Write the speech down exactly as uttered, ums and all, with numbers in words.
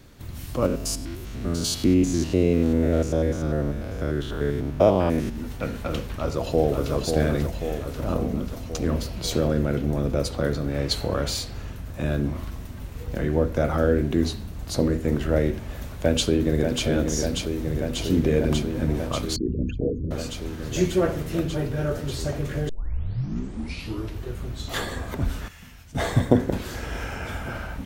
But speaking as a whole was outstanding. Um, you know, Sterling might have been one of the best players on the ice for us, and you know, you work that hard and do so many things right. Eventually, you're going to get a chance. Eventually, you're going to get. He did, and, and obviously, eventually. Did you feel like the team played better from the second period? Difference.